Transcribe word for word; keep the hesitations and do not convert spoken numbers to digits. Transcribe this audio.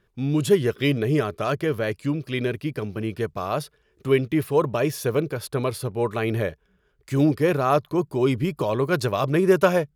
مجھے یقین نہیں آتا کہ ویکیوم کلینر کی کمپنی کے پاس twenty four by seven customer support line ہے کیونکہ رات کو کوئی بھی کالوں کا جواب نہیں دیتا ہے۔